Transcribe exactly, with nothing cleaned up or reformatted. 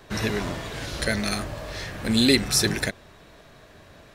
Saya belum kena menelim, saya belum